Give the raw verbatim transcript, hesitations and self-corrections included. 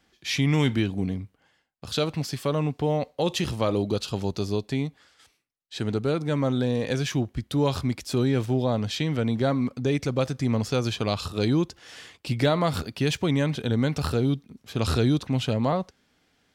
שינוי בארגונים. עכשיו את מוסיפה לנו פה עוד שכבה לעוגת שכבות הזאת, שמדברת גם על איזשהו פיתוח מקצועי עבור האנשים, ואני גם די התלבטתי עם הנושא הזה של האחריות, כי גם, כי יש פה עניין, אלמנט אחריות, של אחריות, כמו שאמרת,